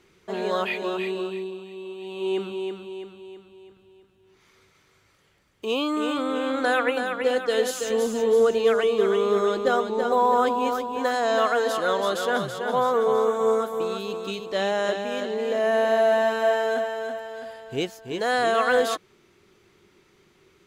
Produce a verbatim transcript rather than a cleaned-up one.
إن عدة الشهور عند الله اثنا عشر شهرا في كتاب الله اثنا عشر